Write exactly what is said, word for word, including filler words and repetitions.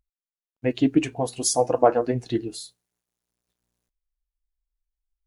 Uma equipe de construção trabalhando em trilhos.